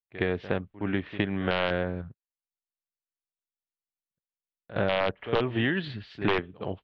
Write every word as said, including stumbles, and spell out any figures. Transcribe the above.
che è sempre il film euh, uh, twelve Years Slave. Donc,